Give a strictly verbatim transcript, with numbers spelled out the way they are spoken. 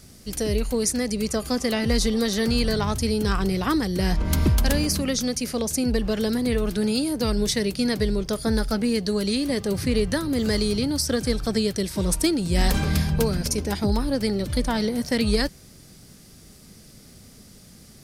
التاريخ إسناد بطاقات العلاج المجاني للعاطلين عن العمل. رئيس لجنة فلسطين بالبرلمان الأردني يدعو المشاركين بالملتقى النقابي الدولي لتوفير الدعم المالي لنصرة القضية الفلسطينية. وافتتاح معرض للقطع الأثريات